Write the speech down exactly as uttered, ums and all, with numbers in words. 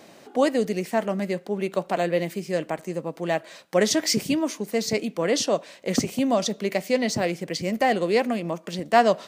puede utilizar los medios públicos para el beneficio del Partido Popular. Por eso exigimos su cese y por eso exigimos explicaciones a la vicepresidenta del Gobierno y hemos presentado